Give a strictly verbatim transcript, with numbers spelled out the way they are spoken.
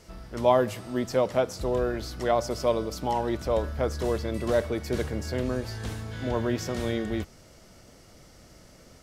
Large retail pet stores. We also sell to the small retail pet stores and directly to the consumers. More recently, we've